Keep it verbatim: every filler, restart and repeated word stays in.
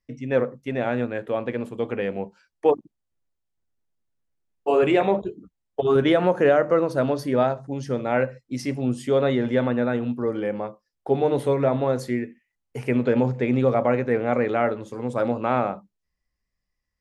tiene, tiene años en esto, antes que nosotros creemos. Po- Podríamos, podríamos crear, pero no sabemos si va a funcionar y si funciona y el día de mañana hay un problema. ¿Cómo nosotros le vamos a decir, es que no tenemos técnico capaz que te venga a arreglar? Nosotros no sabemos nada.